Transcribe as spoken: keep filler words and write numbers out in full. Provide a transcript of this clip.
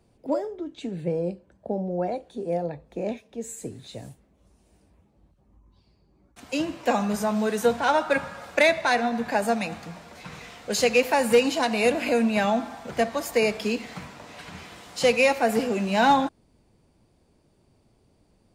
quando tiver, como é que ela quer que seja. Então, meus amores, eu tava pre preparando o casamento. Eu cheguei a fazer em janeiro reunião, eu até postei aqui. Cheguei a fazer reunião.